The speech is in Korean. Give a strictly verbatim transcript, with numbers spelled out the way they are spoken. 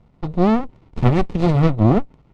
하고, 병역 부진하고,